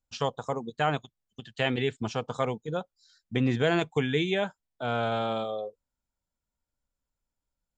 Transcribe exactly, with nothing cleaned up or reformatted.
مشروع التخرج بتاعنا، كنت كنت بتعمل ايه في مشروع التخرج كده؟ بالنسبه لنا الكليه، آه